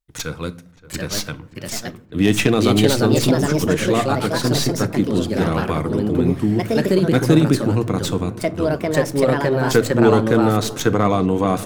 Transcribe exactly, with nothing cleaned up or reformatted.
přehled, kde jsem. Kde jsem. Většina zaměstnanců už odešla, a tak jsem si taky pozbíral pár dokumentů, na kterých bych mohl pracovat. Před půl rokem nás přebrala nová